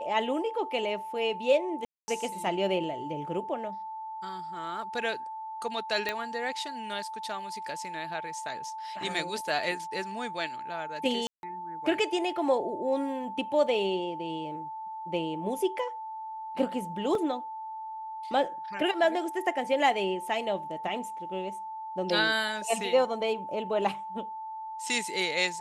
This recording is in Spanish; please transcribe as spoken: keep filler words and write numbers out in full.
Al único que le fue bien desde que se Sí. salió del, del grupo, ¿no? Ajá, pero como tal de One Direction no he escuchado música sino de Harry Styles y me Ah, gusta, es, es muy bueno, la verdad que sí, sí, es muy creo bueno. que tiene como u- un tipo de, de, de música, creo que es Ujú. blues, ¿no? Más, Har- creo que más me gusta esta canción, la de Sign of the Times, creo que es, donde, Ah, el video sí, donde él él vuela. sí, sí, es